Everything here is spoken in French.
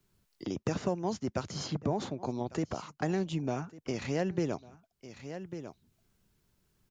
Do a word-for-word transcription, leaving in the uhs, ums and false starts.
Les performances des participants sont commentées par Alain Dumas et Réal Bélan.